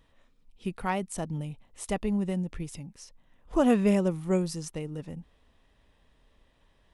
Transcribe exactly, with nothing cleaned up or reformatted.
he cried suddenly, stepping within the precincts. "What a vale of roses they live in!"